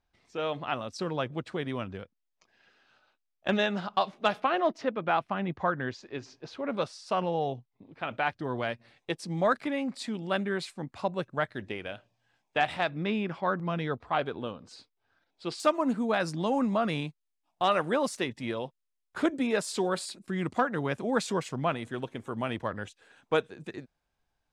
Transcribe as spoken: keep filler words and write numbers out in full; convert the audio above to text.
So I don't know, it's sort of like, which way do you want to do it? And then uh, my final tip about finding partners is, is sort of a subtle kind of backdoor way. It's marketing to lenders from public record data that have made hard money or private loans. So someone who has loaned money on a real estate deal could be a source for you to partner with, or a source for money if you're looking for money partners. But th